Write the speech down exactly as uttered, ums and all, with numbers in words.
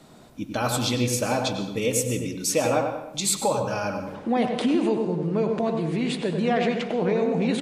E Tasso Gereissati, do P S D B do Ceará, discordaram. Um equívoco, do meu ponto de vista, de a gente correr o risco